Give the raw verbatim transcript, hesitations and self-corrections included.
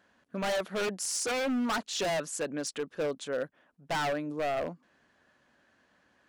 whom I have heard so much of, said Mister Pilcher, bowing low.